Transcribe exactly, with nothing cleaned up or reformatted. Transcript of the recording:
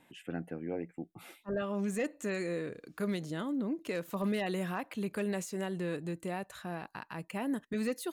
je fais l'interview avec vous. Alors, vous êtes euh, comédien, donc, formé à l'E R A C, l'École nationale de, de théâtre à, à Cannes, mais vous êtes surtout